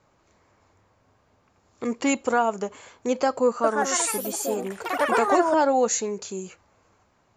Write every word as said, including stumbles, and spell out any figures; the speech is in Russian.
ты правда не такой хороший собеседник, не такой хорошенький.